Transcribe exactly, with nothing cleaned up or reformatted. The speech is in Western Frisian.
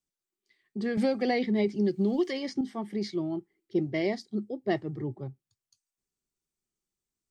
De wurkgelegenheid yn it noardeasten fan Fryslân kin bêst in oppeppe brûke.